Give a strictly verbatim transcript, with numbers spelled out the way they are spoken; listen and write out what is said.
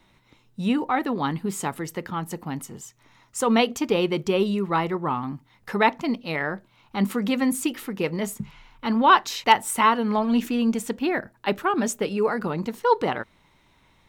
You are the one who suffers the consequences. So make today the day you right a wrong, correct an error, and forgive and seek forgiveness, and watch that sad and lonely feeling disappear. I promise that you are going to feel better.